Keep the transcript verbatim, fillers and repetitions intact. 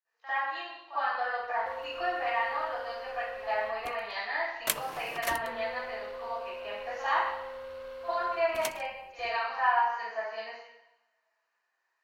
Tracking, cuando lo practico en verano, lo tengo que practicar muy de mañana, cinco o seis de la mañana tengo como que, que empezar, porque llegamos a sensaciones